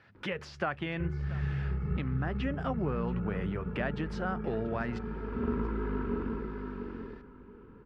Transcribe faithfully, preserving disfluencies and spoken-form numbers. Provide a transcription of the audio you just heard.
Get stuck in. Imagine a world where your gadgets are always